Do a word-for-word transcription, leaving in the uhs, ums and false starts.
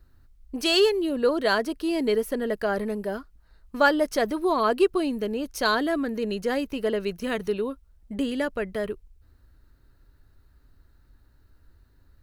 జెఎన్యులో రాజకీయ నిరసనల కారణంగా వాళ్ళ చదువు ఆగిపోయిందని చాలా మంది నిజాయితీగల విద్యార్థులు డీలా పడ్డారు.